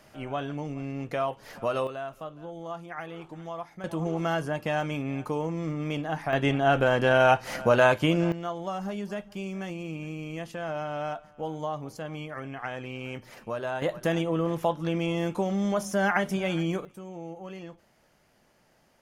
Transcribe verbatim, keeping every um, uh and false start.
والمنكر ولولا فضل الله عليكم ورحمته ما زكى منكم من أحد أبدا ولكن الله يزكي من يشاء والله سميع عليم ولا يأتل أولو الفضل منكم والساعة أن يؤتوا أولي